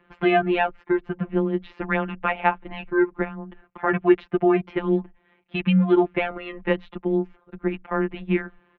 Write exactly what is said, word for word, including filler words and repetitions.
lay on the outskirts of the village, surrounded by half an acre of ground, part of which the boy tilled, keeping the little family in vegetables a great part of the year.